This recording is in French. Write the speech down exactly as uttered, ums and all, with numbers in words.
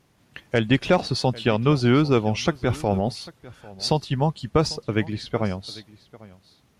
Elle déclare se sentir nauséeuse avant chaque performance, sentiment qui passe avec l'expérience.